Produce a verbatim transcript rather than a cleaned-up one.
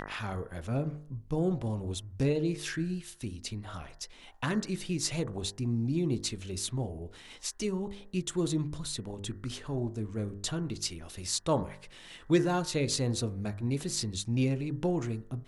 However, Bonbon was barely three feet in height, and if his head was diminutively small, still it was impossible to behold the rotundity of his stomach without a sense of magnificence nearly bordering